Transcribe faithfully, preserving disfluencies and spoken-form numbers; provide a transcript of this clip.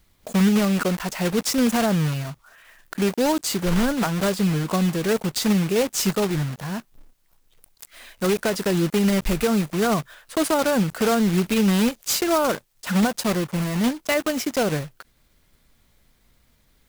고민형이건 다 잘 고치는 사람이에요. 그리고 지금은 망가진 물건들을 고치는 게 직업입니다. 여기까지가 유빈의 배경이고요. 소설은 그런 유빈이 칠월 장마철을 보내는 짧은 시절을